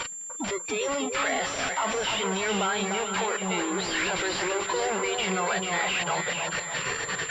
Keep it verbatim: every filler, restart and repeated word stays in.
The daily press, published in nearby Newport News, covers local, regional, and national events.